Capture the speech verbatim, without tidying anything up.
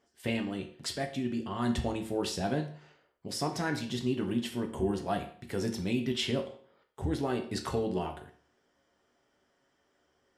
family expect you to be on twenty-four seven, well, sometimes you just need to reach for a Coors Light because it's made to chill. Coors Light is cold lager.